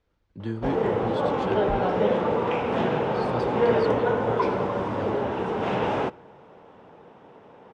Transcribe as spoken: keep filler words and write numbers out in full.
deux rue Henri Soustral, soixante-quinze mille.